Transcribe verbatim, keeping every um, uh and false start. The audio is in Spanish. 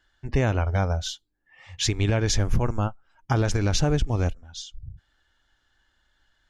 alargadas, similares en forma a las de las aves modernas.